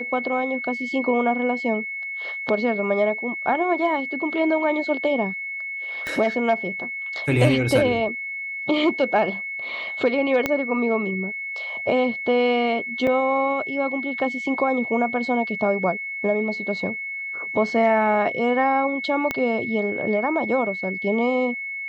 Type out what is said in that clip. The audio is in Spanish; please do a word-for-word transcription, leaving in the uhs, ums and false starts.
cuatro años, casi cinco en una relación. Por cierto, mañana... cum- Ah, no, ya, estoy cumpliendo un año soltera. Voy a hacer una fiesta. Feliz aniversario. Este, total, feliz aniversario conmigo misma. Este, yo iba a cumplir casi cinco años con una persona que estaba igual, en la misma situación. O sea, era un chamo que, y él, él era mayor, o sea, él tiene